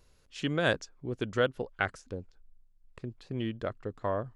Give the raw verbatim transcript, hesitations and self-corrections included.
She met with a dreadful accident, continued Doctor Carr.